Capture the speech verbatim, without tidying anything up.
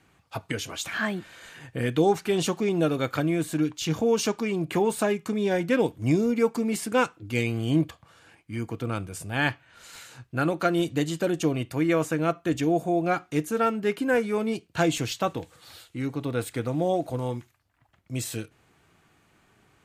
発表しました、はいえー、道府県職員などが加入する地方職員共済組合での入力ミスが原因ということなんですね。なのかにデジタル庁に問い合わせがあって情報が閲覧できないように対処したということですけども、このミス